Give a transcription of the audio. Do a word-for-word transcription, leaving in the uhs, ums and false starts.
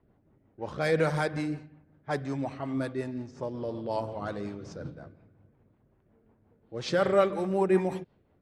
وخير هدي هدي محمد صلى الله عليه وسلم وشر الأمور محدثاتها